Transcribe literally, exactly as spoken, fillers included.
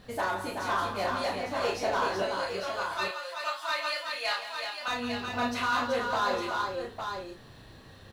สามสิบฉากเนี่ยไม่อยากให้พระเอกฉลาดเลยค่อยๆเรียบเรียงมันมันช้าเกินไป